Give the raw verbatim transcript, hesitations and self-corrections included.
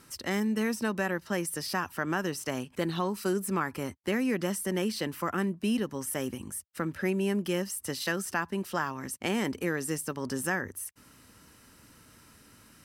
And there's no better place to shop for Mother's Day than Whole Foods Market. They're your destination for unbeatable savings, from premium gifts to show-stopping flowers and irresistible desserts.